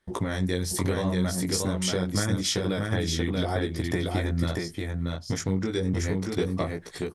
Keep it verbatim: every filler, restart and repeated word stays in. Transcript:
ما عندي انستغرام، ما عندي انستغرام، سناب شات، ما عندي الشغلات هاي اللي بالعادة بتلتقي فيها الناس، مش موجودة عندي، مش موجودة عندي هاي التطبيقات.